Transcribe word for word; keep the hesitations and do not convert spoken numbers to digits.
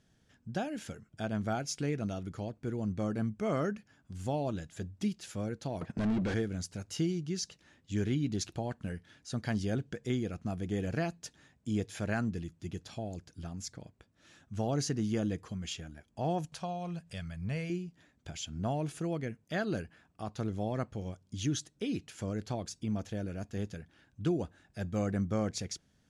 Därför är den världsledande advokatbyrån Bird and Bird valet för ditt företag när ni behöver en strategisk, juridisk partner som kan hjälpa er att navigera rätt i ett föränderligt digitalt landskap. Vare sig det gäller kommersiella avtal, M and A, personalfrågor eller att ta vara på just ert företags immateriella rättigheter, då är Bird and Birds